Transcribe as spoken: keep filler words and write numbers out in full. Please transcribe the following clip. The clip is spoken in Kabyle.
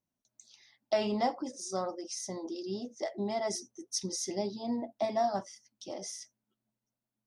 Ayen akk i teẓẓar deg-sen diri-t mi ara as-d-ttmeslayen ala ɣef tfekka-s.